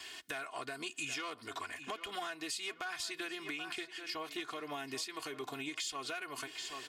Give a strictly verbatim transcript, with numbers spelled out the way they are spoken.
در آدمی ایجاد میکنه. ما تو مهندسی یه بحثی داریم به این که شما یه کار مهندسی میخوای بکنی، یک سازه رو میخوای